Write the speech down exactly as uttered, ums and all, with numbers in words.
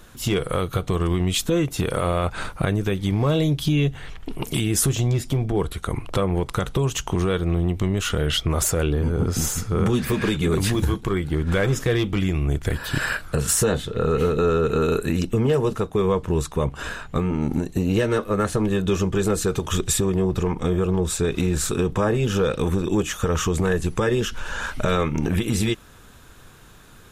Те, о которых вы мечтаете, они такие маленькие и с очень низким бортиком. Там вот картошечку жареную не помешаешь на сале. С... Будет выпрыгивать. Будет выпрыгивать. Да, они скорее блинные такие. Саш, у меня вот какой вопрос к вам. Я, на самом деле, должен признаться, я только сегодня утром вернулся из Парижа. Вы очень хорошо знаете Париж. Из